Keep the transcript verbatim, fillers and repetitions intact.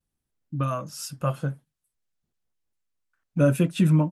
Bah, c'est parfait. Bah, effectivement.